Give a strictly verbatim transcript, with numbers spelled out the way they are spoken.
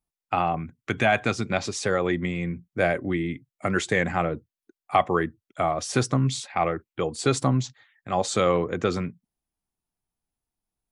Um, but that doesn't necessarily mean that we understand how to operate uh, systems, how to build systems. And also it doesn't